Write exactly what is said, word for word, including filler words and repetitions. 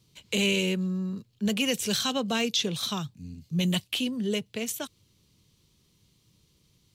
נגיד, אצלך בבית שלך, מנקים לפסח?